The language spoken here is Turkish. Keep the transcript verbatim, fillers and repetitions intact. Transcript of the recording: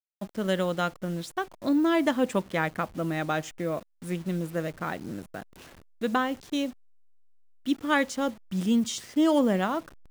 noktalara odaklanırsak onlar daha çok yer kaplamaya başlıyor zihnimizde ve kalbimizde. Ve belki bir parça bilinçli olarak